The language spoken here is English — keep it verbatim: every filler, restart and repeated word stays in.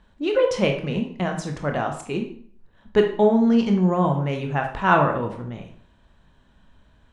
"You may take me," answered Twardowski, "but only in Rome may you have power over me."